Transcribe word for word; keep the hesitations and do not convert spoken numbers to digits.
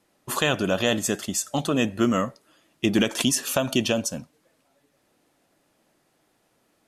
Frère de la réalisatrice Antoinette Beumer et de l'actrice Famke Janssen.